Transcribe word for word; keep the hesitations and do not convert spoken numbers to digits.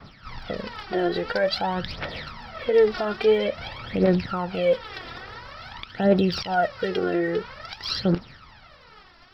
There's your card slot. Hidden pocket, hidden pocket, I D slot, regular, some